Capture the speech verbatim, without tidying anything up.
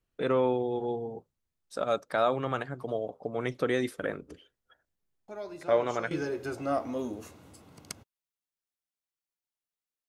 pero, o sea, cada uno maneja como, como una historia diferente. Put all these Cada on uno to show you maneja. that it does not move.